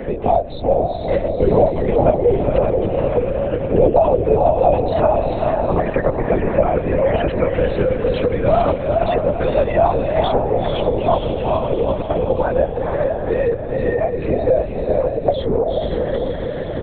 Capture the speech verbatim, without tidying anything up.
Comienza a capitalizar en esta ofensa de consolidar la acción empresarial que somos algo humana de ciencia, sus